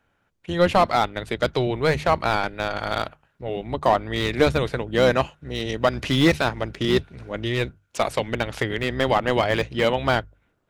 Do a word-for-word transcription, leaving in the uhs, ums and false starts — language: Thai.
พี่ก็ชอบอ่านหนังสือการ์ตูนเว้ยชอบอ่านอ่าโอ้เมื่อก่อนมีเรื่องสนุกสนุกเยอะเนาะมีวันพีซอ่ะวันพีซวันนี้สะสมเป็นหนังสือนี่ไม่หวานไม่ไหวเลยเยอะมาก